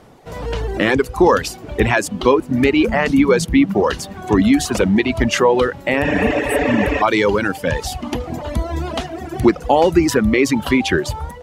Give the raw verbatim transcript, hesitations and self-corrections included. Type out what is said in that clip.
And of course, it has both MIDI and U S B ports for use as a MIDI controller and audio interface. With all these amazing features,